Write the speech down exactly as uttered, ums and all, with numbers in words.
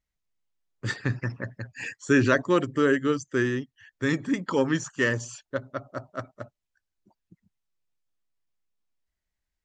Você já cortou aí, gostei, hein? Nem tem como, esquece.